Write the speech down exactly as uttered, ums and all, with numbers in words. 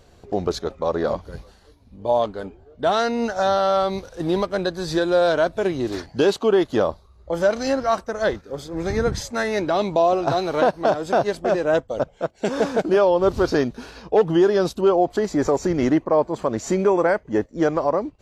Onbeskikbaar, ja. Okay. Bargain. Dan, ehm, um, neem ek aan dit is julle rapper hierdie. Dis korrek, ja. Ons werk nou eerlik agteruit. Ons moet nou eerlik sny en dan baal, dan rap, maar nou is ek eers by die rapper. Nee, honderd persent. Ook weer eens twee opsies. Jy sal sien, hierdie praat ons van die single rap. Jy het een arm.